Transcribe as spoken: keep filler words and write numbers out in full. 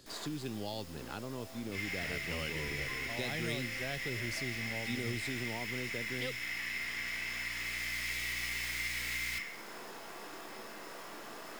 Susan Waldman. I don't know if you know who that is. No idea who that is. Oh, Dead I Green. know exactly who Susan Waldman is. Do you know who Susan Waldman is, Dead Green? Nope.